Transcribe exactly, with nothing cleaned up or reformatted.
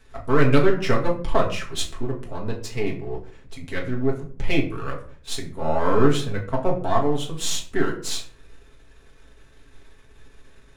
Or another jug of punch was put upon the table, together with a paper of cigars and a couple of bottles of spirits.